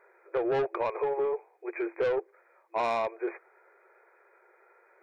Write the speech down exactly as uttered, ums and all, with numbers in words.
The Woke on Hulu, which was dope. Um, this